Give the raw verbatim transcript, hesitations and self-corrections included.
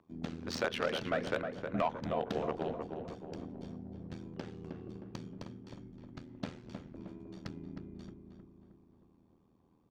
The saturation makes that knock more audible.